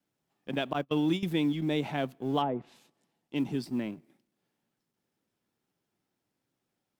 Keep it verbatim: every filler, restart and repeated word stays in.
and that by believing you may have life in his name.